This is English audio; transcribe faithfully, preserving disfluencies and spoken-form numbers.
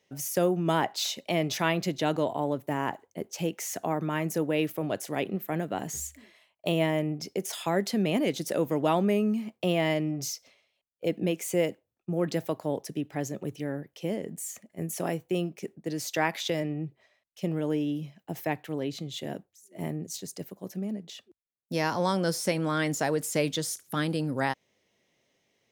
so much, and trying to juggle all of that, it takes our minds away from what's right in front of us. And it's hard to manage. It's overwhelming, and it makes it more difficult to be present with your kids. And so I think the distraction can really affect relationships, and it's just difficult to manage. Yeah, along those same lines, I would say just finding rest.